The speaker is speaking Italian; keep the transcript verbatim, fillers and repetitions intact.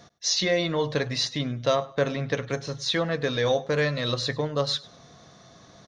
Si è inoltre distinta per l'interpretazione delle opere nella seconda scuola.